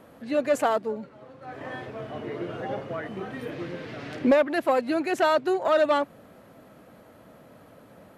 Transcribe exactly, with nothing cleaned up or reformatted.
फौजियों के साथ हूँ, मैं अपने फौजियों के साथ हूँ और वहाँ